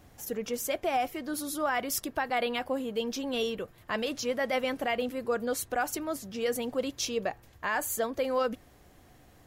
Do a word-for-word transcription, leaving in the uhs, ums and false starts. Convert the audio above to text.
de C P F dos usuários que pagarem a corrida em dinheiro. A medida deve entrar em vigor nos próximos dias em Curitiba. A ação tem o objetivo